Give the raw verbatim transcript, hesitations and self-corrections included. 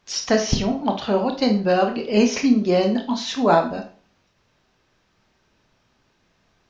Station entre Rothenburg et Esslingen en Souabe.